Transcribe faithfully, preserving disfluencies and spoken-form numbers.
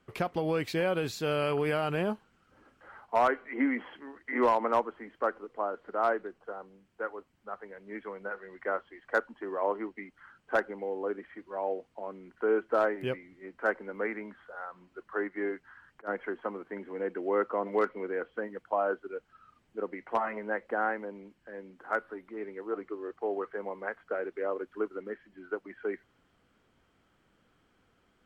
a couple of weeks out as uh, we are now? I, he was, he, well, I mean, obviously he spoke to the players today, but um, that was nothing unusual in that in regards to his captaincy role. He'll be taking a more leadership role on Thursday. Yep. He'll be taking the meetings, um, the preview, going through some of the things we need to work on, working with our senior players that are, that'll be playing in that game, and, and hopefully getting a really good rapport with them on match day to be able to deliver the messages that we see.